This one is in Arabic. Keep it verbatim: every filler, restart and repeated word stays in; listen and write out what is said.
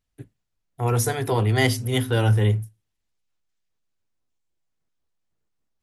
هو رسام ايطالي. ماشي، اديني اختيارات يا ريت.